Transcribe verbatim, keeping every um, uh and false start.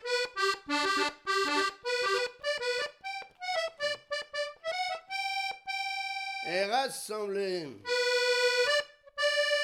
Et rassemblés